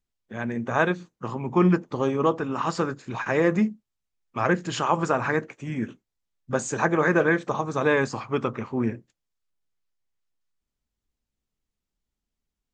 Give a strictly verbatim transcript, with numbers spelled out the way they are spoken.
يعني انت عارف، رغم كل التغيرات اللي حصلت في الحياة دي، ما عرفتش احافظ على حاجات كتير. بس الحاجة الوحيدة اللي عرفت احافظ عليها هي صحبتك يا اخويا.